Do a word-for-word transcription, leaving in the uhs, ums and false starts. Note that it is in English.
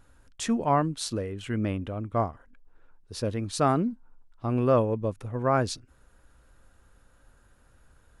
Two armed slaves remained on guard. The setting sun hung low above the horizon.